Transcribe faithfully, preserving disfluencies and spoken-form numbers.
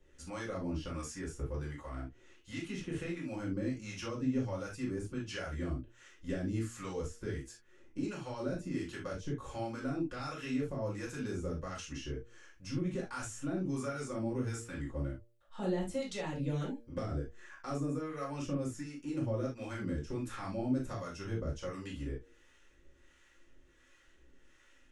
اسمای روانشناسی استفاده میکنن. یکیش که خیلی مهمه ایجاد یه حالتی به اسم جریان، یعنی فلو استیت. این حالتیه که بچه کاملا غرق یه فعالیت لذت بخش میشه، جوری که اصلا گذر زمان رو حس نمیکنه. حالت جریان؟ بله، از نظر روانشناسی این حالت مهمه چون تمام توجه بچه رو میگیره.